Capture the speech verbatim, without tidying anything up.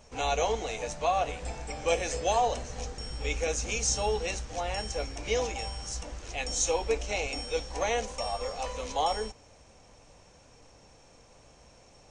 Not only his body, but his wallet, because he sold his plan to millions, and so became the grandfather of the modern